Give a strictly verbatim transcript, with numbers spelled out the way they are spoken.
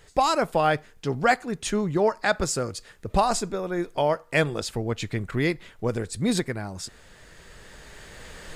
Spotify directly to your episodes. The possibilities are endless for what you can create, whether it's music analysis,